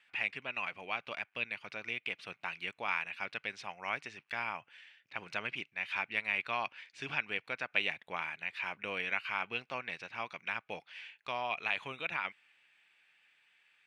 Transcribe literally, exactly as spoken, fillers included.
แพงขึ้นมาหน่อยเพราะว่าตัว Apple เนี่ยเขาจะเรียกเก็บส่วนต่างเยอะกว่านะครับจะเป็นสองร้อยเจ็ดสิบเก้าถ้าผมจำไม่ผิดนะครับยังไงก็ซื้อผ่านเว็บก็จะประหยัดกว่านะครับโดยราคาเบื้องต้นเนี่ยจะเท่ากับหน้าปกก็หลายคนก็ถาม